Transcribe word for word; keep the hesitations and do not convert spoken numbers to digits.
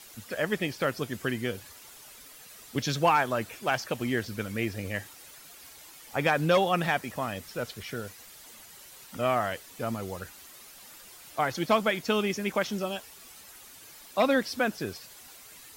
everything starts looking pretty good. Which is why, like, last couple years have been amazing here. I got no unhappy clients, that's for sure. All right, got my water. All right, so we talked about utilities. Any questions on it? Other expenses.